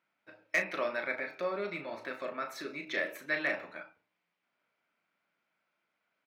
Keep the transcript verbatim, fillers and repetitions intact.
Entrò nel repertorio di molte formazioni jazz dell'epoca.